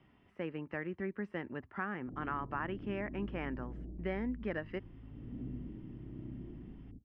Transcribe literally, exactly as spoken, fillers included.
Saving thirty-three percent with Prime on all body care and candles. Then get a fit.